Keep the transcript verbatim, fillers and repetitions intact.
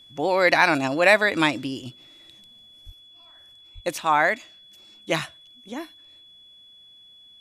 bored, I don't know, whatever it might be. It's hard. Yeah, yeah.